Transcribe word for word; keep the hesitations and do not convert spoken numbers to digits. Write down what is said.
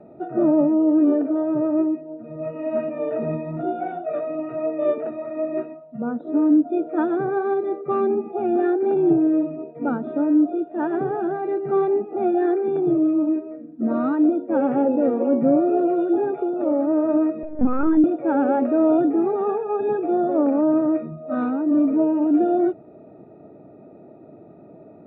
বাসন্তিকার কণ্ঠে আমি বাসন্তিকার কণ্ঠে আমি মালিকা দোদুল গো মালিকা দোদুল গো আমি বলো